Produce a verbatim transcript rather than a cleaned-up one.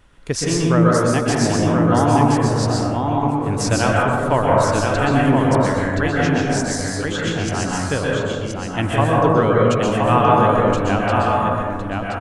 Cassim rose the next morning long before the sun, and set out for the forest of ten fords bearing great chests, rich as night filled, and followed the road and followed the road without